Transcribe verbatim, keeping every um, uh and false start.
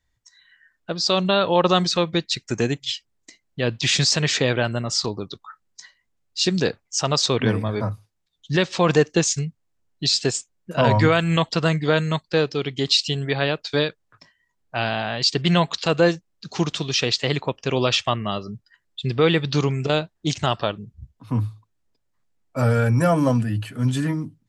Tabii sonra oradan bir sohbet çıktı dedik. Ya düşünsene şu evrende nasıl olurduk. Şimdi sana soruyorum Ne? abi. Ha, Left four Dead'desin. İşte e, tamam. güvenli noktadan güvenli noktaya doğru geçtiğin bir hayat ve e, işte bir noktada kurtuluşa işte helikoptere ulaşman lazım. Şimdi böyle bir durumda ilk ne yapardın? Hı. Ee, ne anlamda ilk? Önceliğim